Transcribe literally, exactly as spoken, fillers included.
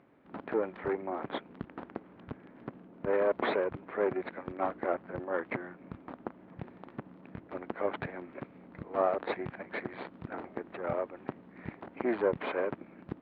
two and three months. They upset and afraid he's going to knock out their merger. It's going to cost him lots. He thinks he's done a good job, and he's upset.